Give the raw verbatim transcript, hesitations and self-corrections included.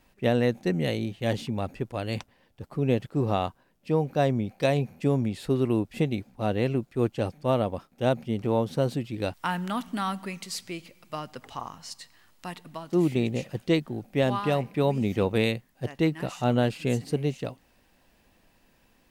ပြန်လည်သင့်မြတ်ရေးရရှိမှာဖြစ်ပါတယ်တစ်ခုနဲ့တစ်ခုဟာကျွန်းကိုင်းမီကိုင်းကျွန်းမီဆိုသလိုဖြစ်နေပါတယ်လို့ပြောကြားသွားတာပါဒါ့အပြင်ဒေါ်အောင်ဆန်းစုကြည်က I'm not now going to speak about the past but about the future သူအနေနဲ့အတိတ်ကိုပြန်ပြောင်းပြောမနေတော့ပဲအတိတ်ကအာဏာရှင်စနစ်ကြောင့်